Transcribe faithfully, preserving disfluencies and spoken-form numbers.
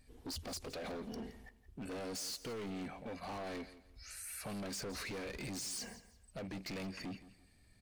was Passport I hold. The story of how I found myself here is a bit lengthy,